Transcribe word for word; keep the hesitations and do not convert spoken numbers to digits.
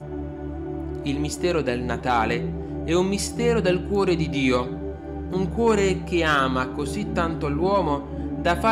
Il mistero del Natale è un mistero del cuore di Dio, un cuore che ama così tanto l'uomo da fare